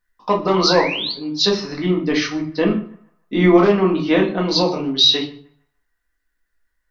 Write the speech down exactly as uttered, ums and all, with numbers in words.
Qad anẓad nettat d Linda Swinton i yuran ungal Anẓad n Messi.